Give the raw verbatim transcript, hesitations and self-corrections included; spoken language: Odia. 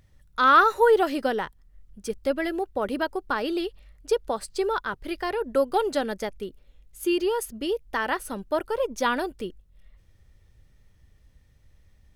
ଆଁ ହୋଇ ରହିଗଲା, ଯେତେବେଳେ ମୁଁ ପଢ଼ିବାକୁ ପାଇଲି ଯେ ପଶ୍ଚିମ ଆଫ୍ରିକାର ଡୋଗନ୍ ଜନଜାତି, ସିରିୟସ୍ ବି ତାରା ସମ୍ପର୍କରେ ଜାଣନ୍ତି।